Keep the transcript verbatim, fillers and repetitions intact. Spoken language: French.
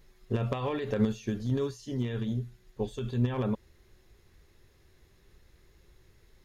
La parole est à Monsieur Dino Cinieri, pour soutenir l'amendement.